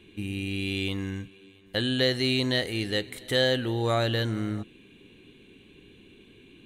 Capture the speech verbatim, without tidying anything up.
الذين إذا اكتالوا على الناس